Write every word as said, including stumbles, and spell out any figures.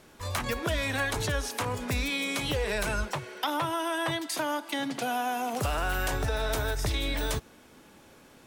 You made her just for me, yeah. I'm talking about Valentina.